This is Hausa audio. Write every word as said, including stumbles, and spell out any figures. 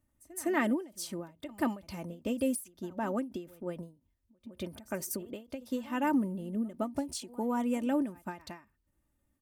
suna nuna cewa dukkan mutane daidai suke ba wanda ya fi wani. Mutuntakar su ɗaya take, haramun ne nuna bambanci ko wariyar launin fata.